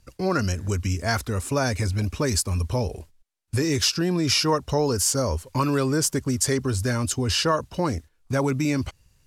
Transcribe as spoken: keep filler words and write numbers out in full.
The ornament would be after a flag has been placed on the pole. The extremely short pole itself unrealistically tapers down to a sharp point that would be impossible.